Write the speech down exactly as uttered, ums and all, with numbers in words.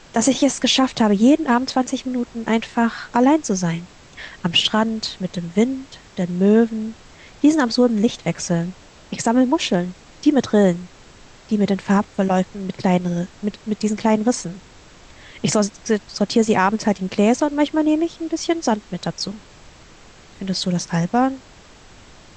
dass ich es geschafft habe, jeden Abend zwanzig Minuten einfach allein zu sein. Am Strand, mit dem Wind, den Möwen, diesen absurden Lichtwechseln. Ich sammle Muscheln, die mit Rillen, die mit den Farbverläufen, mit, kleinen, mit, mit diesen kleinen Rissen. Ich sortiere sie abends halt in Gläser und manchmal nehme ich ein bisschen Sand mit dazu. Findest du das albern?